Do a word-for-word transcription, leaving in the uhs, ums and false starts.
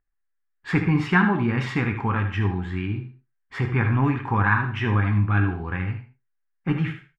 Se pensiamo di essere coraggiosi, se per noi il coraggio è un valore, è difficile